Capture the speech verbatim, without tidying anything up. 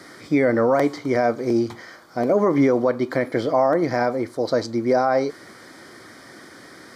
Here on the right, you have a an overview of what the connectors are. You have a full-size D V I,